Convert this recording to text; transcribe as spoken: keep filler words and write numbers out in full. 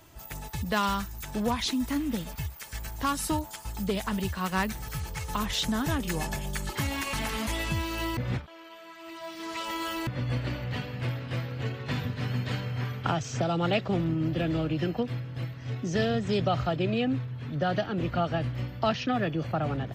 دا واشنگتن دی. تاسو د امریکا غږ آشنا رادیو. السلام علیکم درنو اوریدونکو. زه زیبا خادمیم. دا د امریکا غږ آشنا رادیو خبرونه ده.